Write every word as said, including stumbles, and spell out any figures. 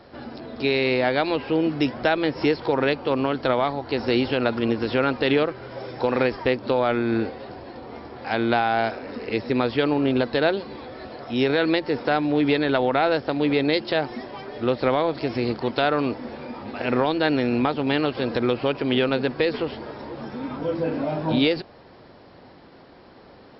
que hagamos un dictamen si es correcto o no el trabajo que se hizo en la administración anterior con respecto al, a la estimación unilateral, y realmente está muy bien elaborada, está muy bien hecha. Los trabajos que se ejecutaron rondan en más o menos entre los ocho millones de pesos, y eso